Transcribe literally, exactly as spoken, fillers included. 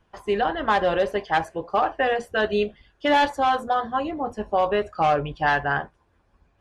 تحصیلان مدارس کسب و کار فرستادیم که در سازمان‌های متفاوت کار می‌کردند.